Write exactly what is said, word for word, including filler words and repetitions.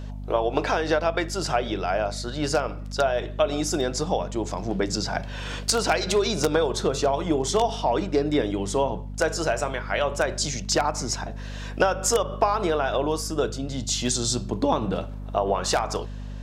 啊，我们看一下它被制裁以来啊，实际上在二零一四年之后啊，就反复被制裁，制裁就一直没有撤销，有时候好一点点，有时候在制裁上面还要再继续加制裁。那这八年来，俄罗斯的经济其实是不断的啊往下走。